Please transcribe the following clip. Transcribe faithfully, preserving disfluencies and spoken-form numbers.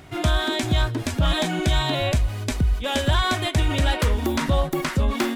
Manya, manya, eh. Your love they do me like tumbo, tumbo.